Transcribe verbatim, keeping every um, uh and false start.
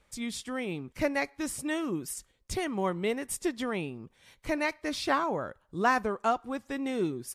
you stream. Connect the snooze. ten more minutes to dream. Connect the shower. Lather up with the news.